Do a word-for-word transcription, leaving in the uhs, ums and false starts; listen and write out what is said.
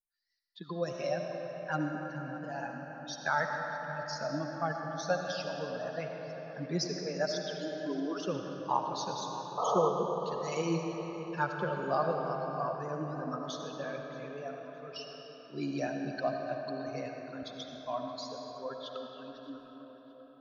to go ahead and, and um, start with cinema partners. Set a shovel ready, and basically that's three floors of offices. So today, after a lot, a lot of lobbying with the Minister Derek Cleary and others, we uh, we got that go ahead. Councillors informed us that the board's conclusion